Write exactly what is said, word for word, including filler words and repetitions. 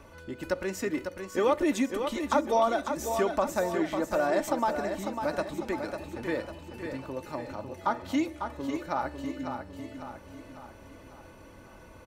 E aqui tá pra inserir. Tá pra inserir eu acredito eu que acredito agora, que se eu passar energia para essa máquina aqui, vai estar tá tudo pegando. Quer ver? Tem que colocar um cabo aqui, aqui, colocar aqui, aqui, aqui.